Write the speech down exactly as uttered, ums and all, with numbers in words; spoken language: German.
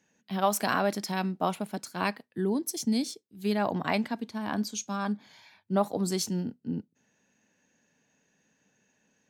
herausgearbeitet haben, Bausparvertrag lohnt sich nicht, weder um Eigenkapital anzusparen, noch um sich ein, ein